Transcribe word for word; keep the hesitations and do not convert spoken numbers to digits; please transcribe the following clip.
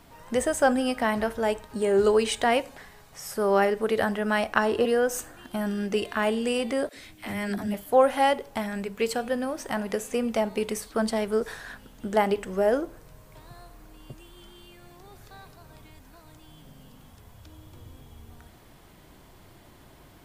This is something a kind of like yellowish type, so I will put it under my eye areas and the eyelid and on my forehead and the bridge of the nose, and with the same damp beauty sponge I will blend it well.